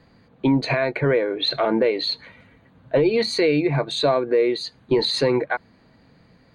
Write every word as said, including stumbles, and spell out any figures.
entire careers on this, and you say you have solved this in sync.